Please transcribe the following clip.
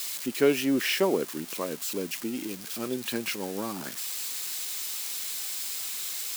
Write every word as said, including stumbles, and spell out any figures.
Because you show it, replied Fledgeby in unintentional wry.